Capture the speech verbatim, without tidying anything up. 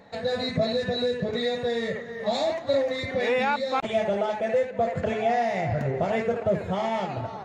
जी बल्ले बल्ले दुनिया ते आप करौनी पे गल्लां कहंदे बखरियां पर इधर तूफान